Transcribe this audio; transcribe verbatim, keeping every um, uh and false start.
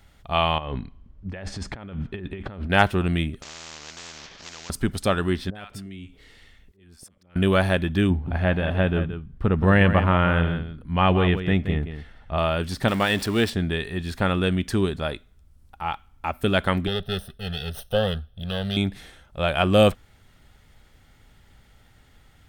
Um, that's just kind of, it, it comes natural to me. Once people started reaching out to me, it was something I knew I had to do. I had to, I had to put a brand behind my way of thinking. Uh, it was just kind of my intuition that it just kind of led me to it. Like, I, I feel like I'm good at this and it's fun. You know what I mean? Like, I love